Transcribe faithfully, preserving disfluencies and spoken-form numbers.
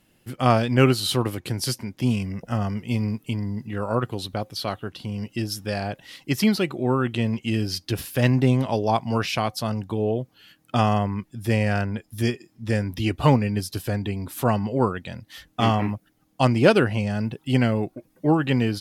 uh, noticed a sort of a consistent theme um, in in your articles about the soccer team is that it seems like Oregon is defending a lot more shots on goal um, than the than the opponent is defending from Oregon. Mm-hmm. Um, on the other hand, you know, Oregon is